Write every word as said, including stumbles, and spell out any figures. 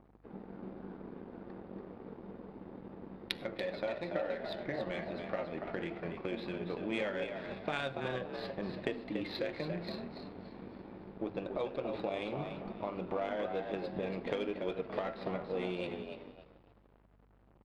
Okay, so I think our experiment is probably pretty conclusive, but we are at five minutes and fifty seconds with an open flame on the briar that has been coated with approximately